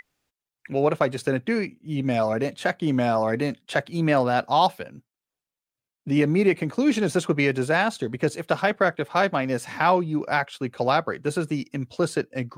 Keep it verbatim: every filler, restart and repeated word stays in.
well, what if I just didn't do email, or I didn't check email, or I didn't check email that often? The immediate conclusion is this would be a disaster, because if the hyperactive hive mind is how you actually collaborate, this is the implicit ag-